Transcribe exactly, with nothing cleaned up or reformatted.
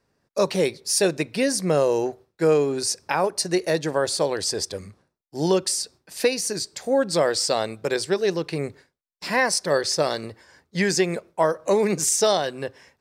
Okay, so the gizmo goes out to the edge of our solar system, looks, faces towards our sun, but is really looking past our sun, using our own sun